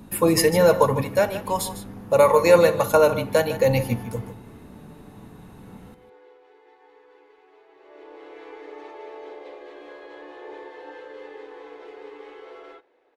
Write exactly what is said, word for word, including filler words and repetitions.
Fue diseñada por británicos para rodear la embajada británica en Egipto.